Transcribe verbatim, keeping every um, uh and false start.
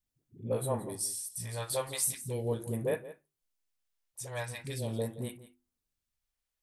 Los zombies. Si son zombies tipo Walking Dead, se me hacen que son lenticos.